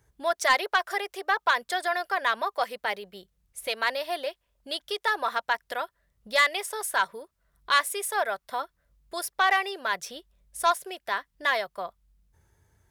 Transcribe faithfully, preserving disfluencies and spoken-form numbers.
ମୋ ଚାରିପାଖରେ ଥିବା ପାଞ୍ଚ ଜଣଙ୍କ ନାମ କହିପାରିବି, ସେମାନେ ହେଲେ ନିକିତା ମହାପାତ୍ର, ଜ୍ଞାନେଶ ସାହୁ, ଆଶିଷ ରଥ, ପୁଷ୍ପାରାଣୀ ମାଝୀ, ସସ୍ମିତା ନାୟକ ।